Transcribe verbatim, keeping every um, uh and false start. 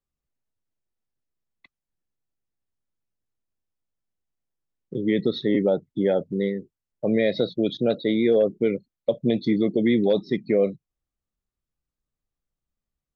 ये तो सही बात की आपने। हमें ऐसा सोचना चाहिए और फिर अपने चीजों को भी बहुत सिक्योर